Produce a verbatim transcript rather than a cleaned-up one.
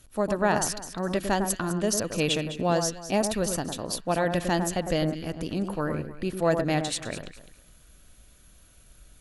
For the rest, our defense on this occasion was, as to essentials, what our defense had been at the inquiry before the magistrate.